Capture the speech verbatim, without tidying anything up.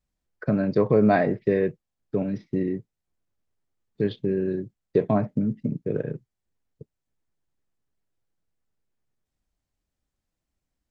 可能就会买一些东西，就是解放心情之类的。